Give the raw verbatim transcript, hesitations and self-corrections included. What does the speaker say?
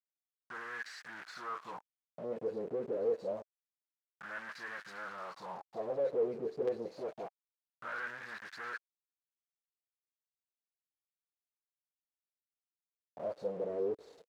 Mientras se encuentra esa, ahora que vi que ustedes me sacan. Asombrados.